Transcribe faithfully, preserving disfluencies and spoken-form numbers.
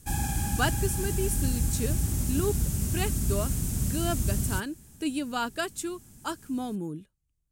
بدقٕسمتی سۭتۍ چھِ لوٗکھ پرٛٮ۪تھ دۄہ غٲب گژھان تہٕ یہِ واقعہٕ چھُ اکھ معموٗل۔